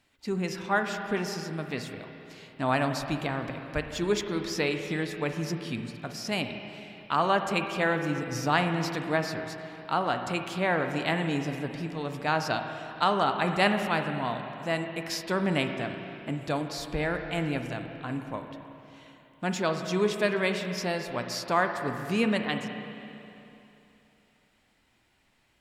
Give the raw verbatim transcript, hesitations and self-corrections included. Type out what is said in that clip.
to his harsh criticism of Israel. Now, I don't speak Arabic, but Jewish groups say here's what he's accused of saying. Allah, take care of these Zionist aggressors. Allah, take care of the enemies of the people of Gaza. Allah, identify them all, then exterminate them, and don't spare any of them, unquote. Montreal's Jewish Federation says what starts with vehement anti-